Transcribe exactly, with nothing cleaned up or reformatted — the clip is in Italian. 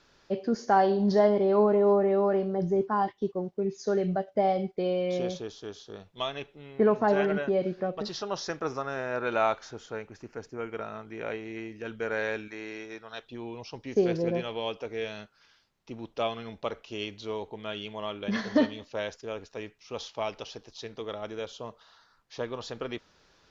E tu stai in genere ore e ore e ore in mezzo ai parchi con quel sole Sì, battente, sì, sì, sì. Ma ne- te lo in fai genere, volentieri ma ci proprio. sono sempre zone relax, sai, in questi festival grandi, hai gli alberelli, non è più, non sono più i Sì, è festival di una vero. volta che ti buttavano in un parcheggio come a Imola all'Heineken Jamming Festival, che stai sull'asfalto a settecento gradi, adesso scelgono sempre di